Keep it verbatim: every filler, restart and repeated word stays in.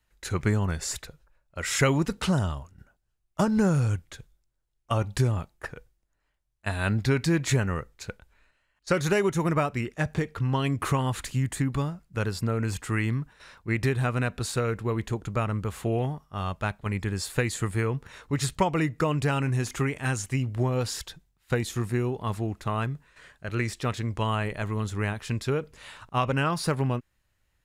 To be honest, a show with a clown, a nerd, a duck, and a degenerate. So today we're talking about the epic Minecraft YouTuber that is known as Dream. We did have an episode where we talked about him before, uh, back when he did his face reveal, which has probably gone down in history as the worst face reveal of all time, at least judging by everyone's reaction to it. Uh, but now, several months